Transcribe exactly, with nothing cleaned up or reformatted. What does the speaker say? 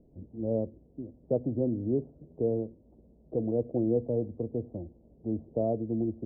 É, já fizemos isso, que, é, que a mulher conheça a rede de proteção do Estado e do município.